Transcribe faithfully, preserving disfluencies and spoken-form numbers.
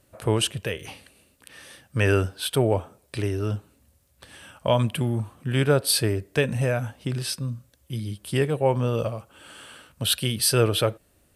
påskedag med stor glæde. Og om du lytter til den her hilsen i kirkerummet, og måske sidder du så